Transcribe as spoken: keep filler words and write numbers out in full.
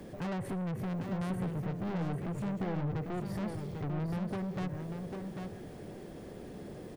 a la asignación más equitativa y eficiente de los recursos, teniendo en cuenta